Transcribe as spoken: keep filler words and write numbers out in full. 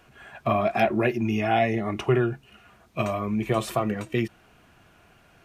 uh, at Right in the Eye on Twitter. Um, you can also find me on Facebook.